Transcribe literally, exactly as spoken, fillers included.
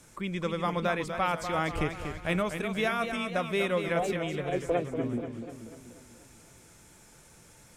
Quindi dovevamo dare spazio anche ai nostri inviati. Davvero grazie mille per essere con noi.